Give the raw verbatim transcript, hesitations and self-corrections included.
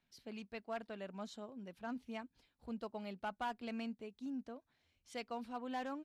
Felipe cuarto el Hermoso de Francia, junto con el Papa Clemente quinto, se confabularon